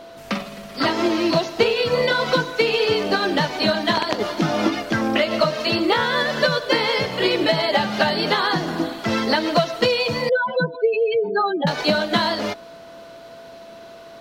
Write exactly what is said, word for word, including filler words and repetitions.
Langostino cocido nacional, precocinado de primera calidad. Langostino cocido nacional.